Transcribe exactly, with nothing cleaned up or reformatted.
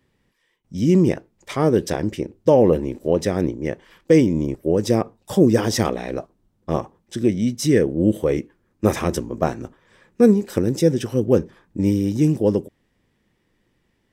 以免他的展品到了你国家里面被你国家扣押下来了啊，这个一介无回，那他怎么办呢？那你可能接着就会问，你英国的